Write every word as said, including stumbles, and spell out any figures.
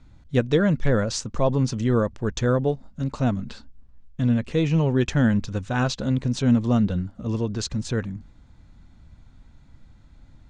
Yet there in Paris the problems of Europe were terrible and clement, and an occasional return to the vast unconcern of London a little disconcerting.